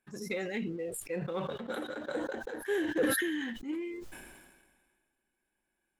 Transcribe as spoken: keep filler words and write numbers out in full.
かもしれないんですけど。ね